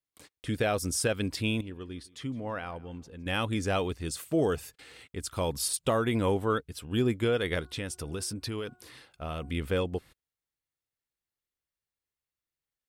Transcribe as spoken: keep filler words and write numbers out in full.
two thousand seventeen, he released two more albums, and now he's out with his fourth. It's called Starting Over. It's really good. I got a chance to listen to it. Uh, it'll be available